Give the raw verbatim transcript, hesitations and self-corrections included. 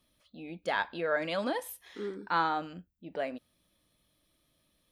you doubt your own illness, mm. um, you blame